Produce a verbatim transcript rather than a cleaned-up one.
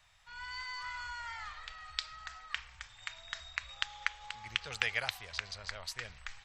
Gritos de gracias en San Sebastián.